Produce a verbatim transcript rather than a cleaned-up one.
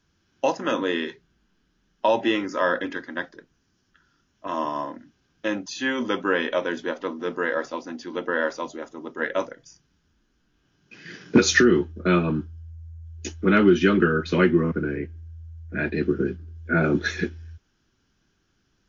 ultimately, all beings are interconnected. Um, and to liberate others, we have to liberate ourselves, and to liberate ourselves, we have to liberate others. That's true. Um, when I was younger, so I grew up in a bad neighborhood. Um,